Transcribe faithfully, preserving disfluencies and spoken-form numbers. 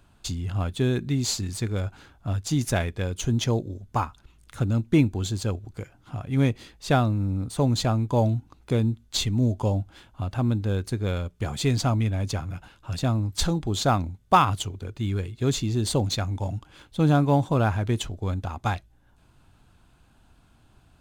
集哈，就是历史这个呃记载的春秋五霸，可能并不是这五个哈，因为像宋襄公跟秦穆公啊，他们的这个表现上面来讲呢，好像称不上霸主的地位，尤其是宋襄公。宋襄公后来还被楚国人打败。